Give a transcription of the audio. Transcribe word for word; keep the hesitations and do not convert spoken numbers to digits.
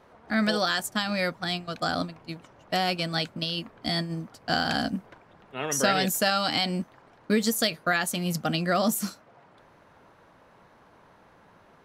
I remember the last time we were playing with Lila McDouchebag and like Nate and uh, so and so, and we were just like harassing these bunny girls.